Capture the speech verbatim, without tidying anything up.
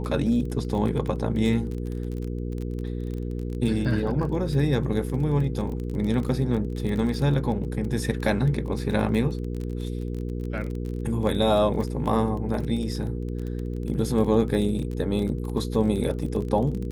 bocaditos, tomó mi papá también. Y aún me acuerdo ese día porque fue muy bonito. Vinieron casi, no- se llenó mi sala con gente cercana que consideraba amigos. Claro. Hemos bailado, hemos tomado una risa. Incluso me acuerdo que ahí también justo mi gatito Tom